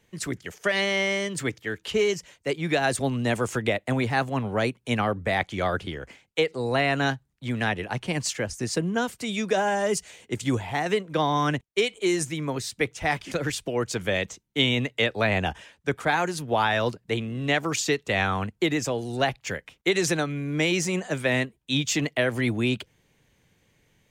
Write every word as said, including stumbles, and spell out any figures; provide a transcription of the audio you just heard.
with your friends, with your kids, that you guys will never forget. And we have one right in our backyard here. Atlanta United. I can't stress this enough to you guys. If you haven't gone, it is the most spectacular sports event in Atlanta. The crowd is wild. They never sit down. It is electric. It is an amazing event each and every week.